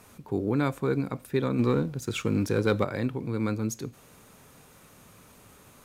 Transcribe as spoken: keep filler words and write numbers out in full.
Corona-Folgen abfedern soll. Das ist schon sehr, sehr beeindruckend, wenn man sonst